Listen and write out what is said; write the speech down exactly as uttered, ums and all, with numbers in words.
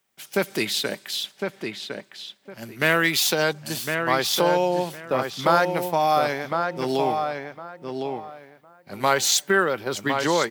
fifty-six. fifty-six. And Mary said, and Mary my soul said, doth magnify, magnify the Lord. The Lord. And my spirit has and rejoiced.